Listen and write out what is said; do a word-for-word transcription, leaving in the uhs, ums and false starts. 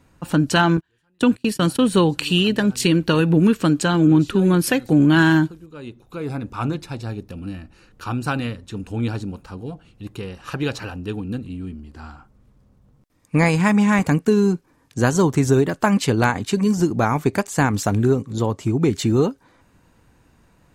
phần trăm, trong khi sản xuất dầu khí đang chiếm tới bốn mươi phần trăm nguồn thu ngân sách của Nga. 국가의 한 반을 차지하기 때문에 감산에 지금 동의하지 못하고 이렇게 합의가 잘 안 되고 있는 이유입니다. Ngày hai mươi hai tháng tư, giá dầu thế giới đã tăng trở lại trước những dự báo về cắt giảm sản lượng do thiếu bể chứa.